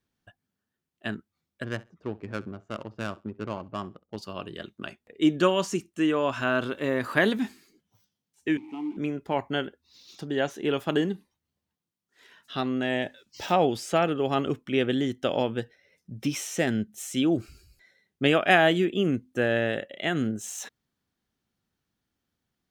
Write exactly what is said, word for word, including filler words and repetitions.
en rätt tråkig högmässa och så har jag haft mitt radband och så har det hjälpt mig. Idag sitter jag här eh, själv utan min partner Tobias Elof Hadin. Han eh, pausar då han upplever lite av dissentio. Men jag är ju inte ens.